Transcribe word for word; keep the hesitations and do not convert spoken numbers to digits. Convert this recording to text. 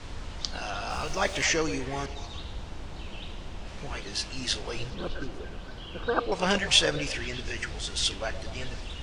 Uh, I'd like to show you one quite as easily. A sample of one hundred seventy-three individuals is selected. The